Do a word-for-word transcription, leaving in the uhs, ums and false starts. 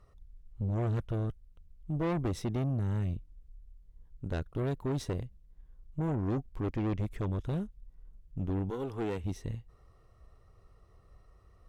মোৰ হাতত বৰ বেছিদিন নাই। ডাক্তৰে কৈছে মোৰ ৰোগ প্ৰতিৰোধী ক্ষমতা দুৰ্বল হৈ আহিছে।